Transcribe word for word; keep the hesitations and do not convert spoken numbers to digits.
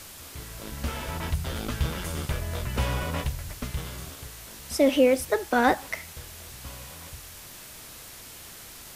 So here's the book.